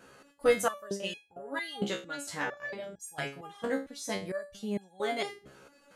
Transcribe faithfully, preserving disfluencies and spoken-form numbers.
Quince offers a range of must-have items like one hundred percent European linen,